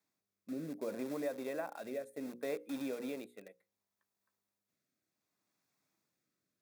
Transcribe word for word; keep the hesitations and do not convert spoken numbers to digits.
Munduko erdigunea direla adierazten dute hiri horien izenek.